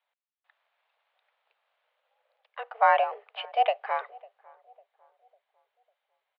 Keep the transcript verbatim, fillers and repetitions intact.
Аквариум четыре ка.